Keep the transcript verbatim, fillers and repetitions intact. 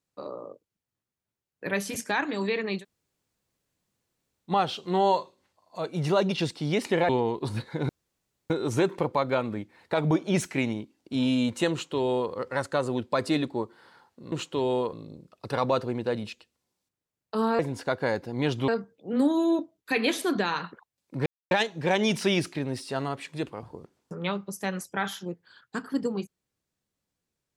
российская армия уверенно идет. Маш, но идеологически есть ли разница Z-пропагандой, как бы искренней, и тем, что рассказывают по телеку, ну, что отрабатывая методички? А... Разница какая-то между... А, ну, конечно, да. Гра... Граница искренности, она вообще где проходит? Меня вот постоянно спрашивают, как вы думаете,